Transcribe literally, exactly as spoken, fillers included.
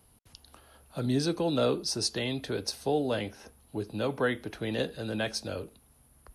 A musical note sustained to its full length, with no break between it and the next note.